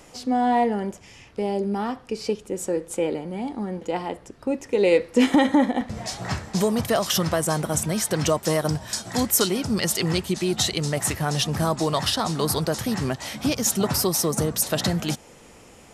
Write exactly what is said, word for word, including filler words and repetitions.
Und der mag Geschichte so erzählen, ne? Und er hat gut gelebt. Womit wir auch schon bei Sandras nächstem Job wären. Gut zu leben ist im Nikki Beach im mexikanischen Cabo noch schamlos untertrieben. Hier ist Luxus so selbstverständlich